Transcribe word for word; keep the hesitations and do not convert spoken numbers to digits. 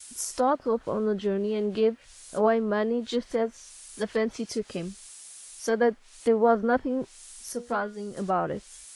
start off on the journey and gave away money just as the fancy took him, so that there was nothing surprising about it.